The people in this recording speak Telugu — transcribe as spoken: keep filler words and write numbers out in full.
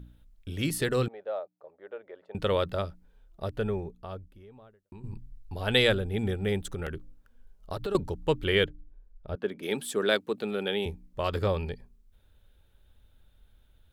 లీ సెడోల్ మీద కంప్యూటర్ గెలిచిన తర్వాత అతను ఆ గేమ్ ఆడటం మానేయాలని నిర్ణయించుకున్నాడు. అతనో గొప్ప ప్లేయర్, అతడి గేమ్స్ చూడలేకపోతున్నానని బాధగా ఉంది.